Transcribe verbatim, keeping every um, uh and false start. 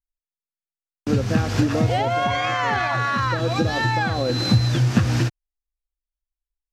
For the past few months, yeah! Bugs it off solid.